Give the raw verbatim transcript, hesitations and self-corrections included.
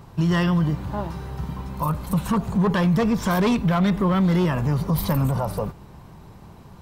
ले जाएगा मुझे। हाँ। और उस वक्त वो टाइम था कि सारे ड्रामे प्रोग्राम मेरे ही आ रहे थे उस, उस चैनल पर खासतौर।